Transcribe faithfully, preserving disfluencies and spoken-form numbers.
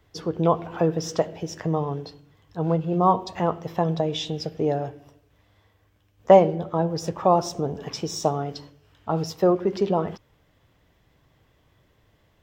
would not overstep his command, and when he marked out the foundations of the earth. Then I was the craftsman at his side. I was filled with delight.